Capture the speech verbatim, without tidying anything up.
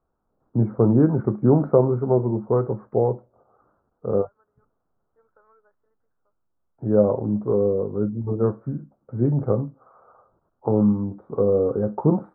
Nicht von jedem. Ich glaube, die Jungs haben sich immer so gefreut auf Sport. Äh, ja, und äh, weil sie sogar viel bewegen kann. Und äh, ja, Kunst